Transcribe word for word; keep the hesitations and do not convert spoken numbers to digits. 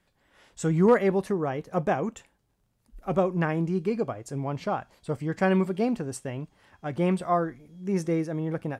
So you are able to write about about ninety gigabytes in one shot. So if you're trying to move a game to this thing, uh, games are these days, I mean, you're looking at